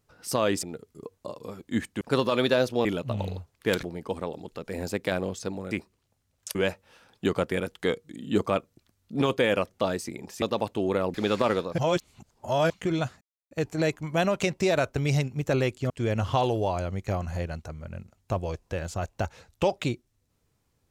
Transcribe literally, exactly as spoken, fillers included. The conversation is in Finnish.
saisin yhtyä. Katsotaan nyt mitä ensi vuonna sillä tavalla, mm. tiedätkö kohdalla, mutta eihän sekään ole semmoinen työ, joka tiedätkö, joka noteerattaisiin. Siinä tapahtuu uudella, mitä tarkoitan. Oi, oi kyllä. Et leik, mä en oikein tiedä, että mihin, mitä Leikkiön työnä haluaa ja mikä on heidän tämmöinen tavoitteensa. Että toki